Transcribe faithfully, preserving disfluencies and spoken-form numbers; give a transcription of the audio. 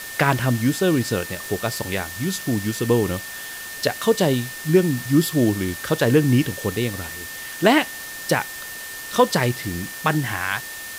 การทำ user research เนี่ยโฟกัสสองอย่าง useful usable เนาะจะเข้าใจเรื่อง useful หรือเข้าใจเรื่องนี้ของคนได้อย่างไรและจะเข้าใจถึงปัญหา